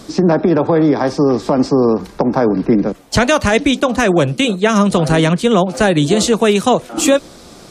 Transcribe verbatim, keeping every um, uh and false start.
新台币的汇率还是算是动态稳定的，强调台币动态稳定。央行总裁杨金龙在理监事会议后宣。